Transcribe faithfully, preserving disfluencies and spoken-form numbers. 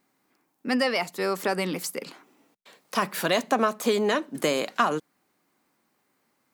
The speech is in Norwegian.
Men det vet vi jo fra din livsstil. Takk for dette, Martine. Det er alt.